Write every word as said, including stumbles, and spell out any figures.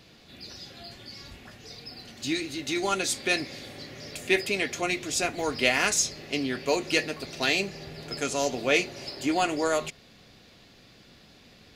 Do you, do you want to spend fifteen or twenty percent more gas in your boat getting up the plane because all the weight? Do you want to wear out